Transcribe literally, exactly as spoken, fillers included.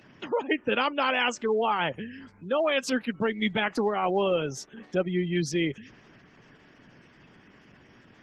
Right, then I'm not asking why. No answer could bring me back to where I was. W U Z.